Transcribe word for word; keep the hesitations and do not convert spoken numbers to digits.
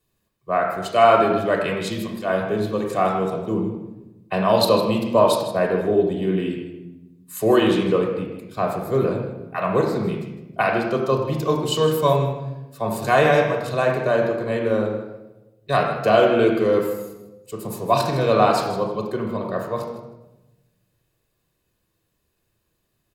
waar ik voor sta, dit is waar ik energie van krijg, dit is wat ik graag wil gaan doen. En als dat niet past bij de rol die jullie voor je zien dat ik die ga vervullen, ja, dan wordt het hem niet. Ja, dus dat, dat biedt ook een soort van, van vrijheid, maar tegelijkertijd ook een hele ja, duidelijke soort van verwachtingenrelatie. Wat, wat kunnen we van elkaar verwachten?